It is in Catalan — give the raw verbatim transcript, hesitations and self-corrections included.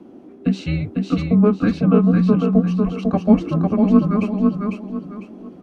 Així es converteixen en éssers monstres que aposten per les veus, les veus, les veus.